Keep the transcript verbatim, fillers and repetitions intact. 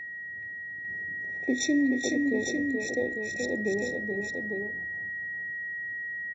Включи мне, что было, что было, что было.